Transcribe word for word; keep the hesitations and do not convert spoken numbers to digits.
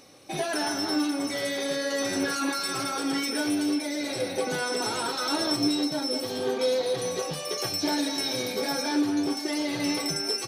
गंगे नमामि गंगे नमामि गंगे चली गगन से